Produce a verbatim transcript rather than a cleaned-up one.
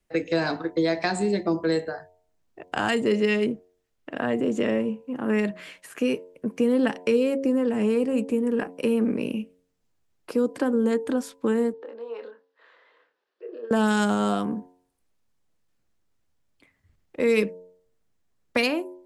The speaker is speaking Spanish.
te quedan, porque ya casi se completa. Ay, ay, ay. Ay, ay, ay. A ver, es que tiene la E, tiene la R y tiene la M. ¿Qué otras letras puede tener? La eh, P.